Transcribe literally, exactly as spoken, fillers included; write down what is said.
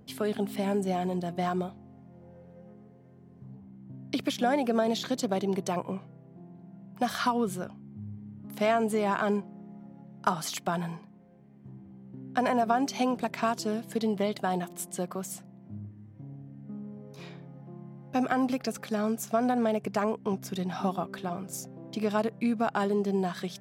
sich vor ihren Fernsehern in der Wärme. Ich beschleunige meine Schritte bei dem Gedanken. Nach Hause. Fernseher an. Ausspannen. An einer Wand hängen Plakate für den Weltweihnachtszirkus. Beim Anblick des Clowns wandern meine Gedanken zu den Horrorclowns, die gerade überall in den Nachrichten